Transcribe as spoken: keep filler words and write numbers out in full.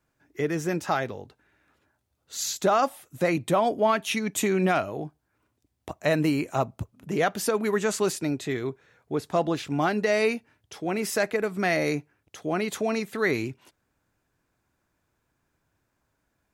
It is entitled Stuff They Don't Want You to Know. And the uh, the episode we were just listening to was published Monday, twenty-second of May, twenty twenty-three.